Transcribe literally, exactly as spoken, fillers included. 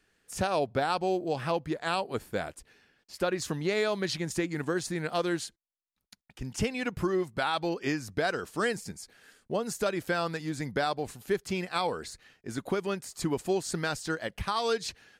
tell, Babbel will help you out with that. Studies from Yale, Michigan State University, and others continue to prove Babbel is better. For instance, one study found that using Babbel for fifteen hours is equivalent to a full semester at college.